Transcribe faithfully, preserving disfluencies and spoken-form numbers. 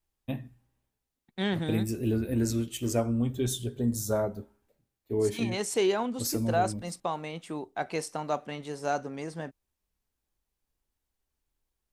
né? Uhum. Aprendiz, eles, eles utilizavam muito isso de aprendizado, que Sim, hoje esse aí é um dos você que não vê traz muito. principalmente o- a questão do aprendizado mesmo, é